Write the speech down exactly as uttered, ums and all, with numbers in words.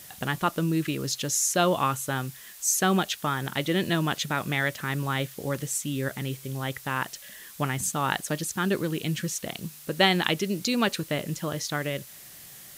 And I thought the movie was just so awesome, so much fun. I didn't know much about maritime life or the sea or anything like that when I saw it, so I just found it really interesting. But then I didn't do much with it until I started